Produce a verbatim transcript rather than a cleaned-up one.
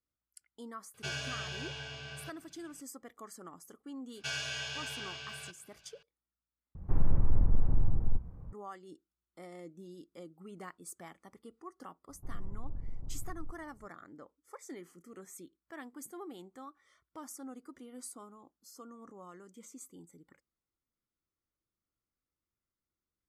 i nostri cari stanno facendo lo stesso percorso nostro, quindi possono assisterci, ruoli eh, di eh, guida esperta, perché purtroppo stanno, ci stanno ancora lavorando, forse nel futuro sì, però in questo momento possono ricoprire solo, solo un ruolo di assistenza di protezione.